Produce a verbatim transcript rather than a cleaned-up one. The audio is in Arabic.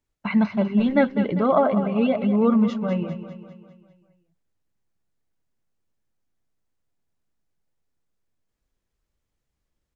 فاحنا خلينا في الإضاءة اللي هي الورم شوية.